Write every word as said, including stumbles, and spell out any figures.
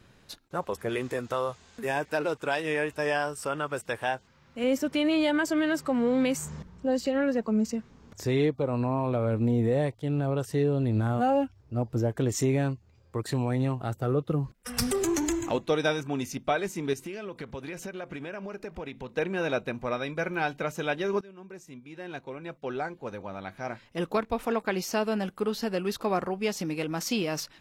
No, pues qué limpien todo. Ya está el otro año y ahorita ya son a festejar. Eso tiene ya más o menos como un mes. Lo hicieron los de comisión. Sí, pero no, la verdad, ni idea quién habrá sido ni nada. Nada. No, pues ya que le sigan. Próximo año, hasta el otro. Autoridades municipales investigan lo que podría ser la primera muerte por hipotermia de la temporada invernal tras el hallazgo de un hombre sin vida en la colonia Polanco de Guadalajara. El cuerpo fue localizado en el cruce de Luis Covarrubias y Miguel Macías.